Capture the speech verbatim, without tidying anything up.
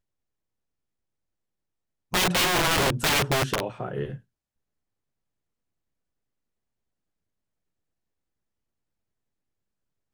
麦当劳很在乎小孩耶。